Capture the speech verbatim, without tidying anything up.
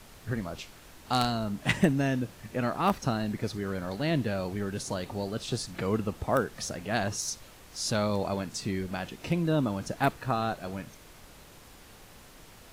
pretty much. Um, and then in our off time, because we were in Orlando, we were just like, well, let's just go to the parks, I guess. So I went to Magic Kingdom, I went to Epcot, I went